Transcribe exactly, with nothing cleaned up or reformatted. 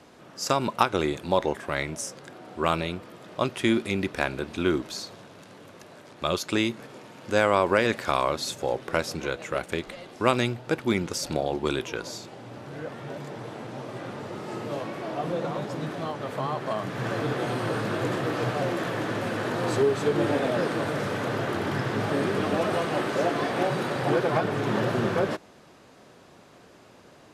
Some ugly model trains running on two independent loops. Mostly there are rail cars for passenger traffic running between the small villages.